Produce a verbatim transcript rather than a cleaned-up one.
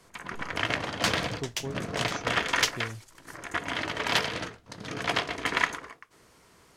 Тупой, хорошо, тупее.